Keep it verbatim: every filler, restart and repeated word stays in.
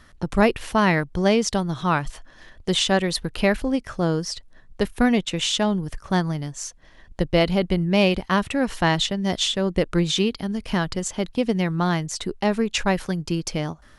A bright fire blazed on the hearth. The shutters were carefully closed. The furniture shone with cleanliness. The bed had been made after a fashion that showed that Brigitte and the Countess had given their minds to every trifling detail.